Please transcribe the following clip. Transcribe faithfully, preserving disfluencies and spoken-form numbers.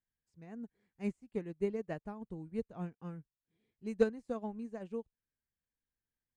semaines, ainsi que le délai d'attente au huit un un. Les données seront mises à jour